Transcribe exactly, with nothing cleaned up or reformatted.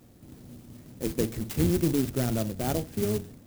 As they continue to lose ground on the battlefield,